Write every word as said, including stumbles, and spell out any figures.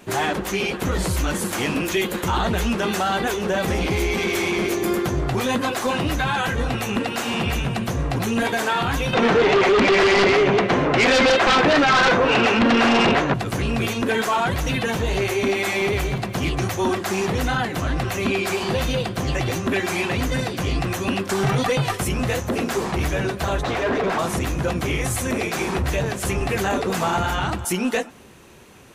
Happy Christmas என்று ஆனந்தம் ஆனந்தமே உலகம் கொண்டாடும் உன்னத நாளிலே இரவு பகலாகும் விண்மீன்கள் வாழ்த்திடவே இதுபோல் திருநாள் மண்ணே இல்லையே இதயங்கள் இணைந்து எங்கும் துருவே சிங்கத்தின் கொடிகள் காட்சியடையுமா சிங்கம் இயேசு இருக்க சிங்களாகுமா சிங்க